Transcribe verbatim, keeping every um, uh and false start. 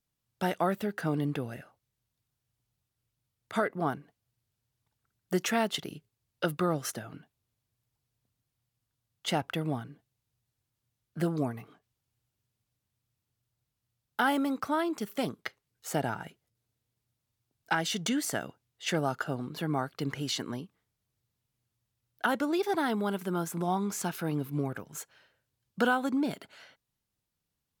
by Arthur Conan Doyle. Part one. The Tragedy of Birlstone. Chapter one. The Warning. I am inclined to think, said I. I should do so, Sherlock Holmes remarked impatiently. I believe that I am one of the most long-suffering of mortals, but I'll admit,